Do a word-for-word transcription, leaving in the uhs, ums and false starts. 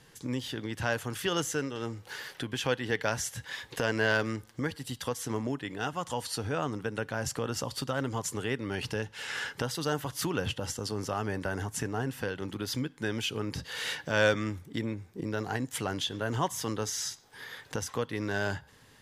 nicht irgendwie Teil von Fearless sind oder du bist heute hier Gast, dann ähm, möchte ich dich trotzdem ermutigen, einfach drauf zu hören und wenn der Geist Gottes auch zu deinem Herzen reden möchte, dass du es einfach zulässt, dass da so ein Same in dein Herz hineinfällt und du das mitnimmst und ähm, ihn, ihn dann einpflanzt in dein Herz und dass, dass Gott ihn äh,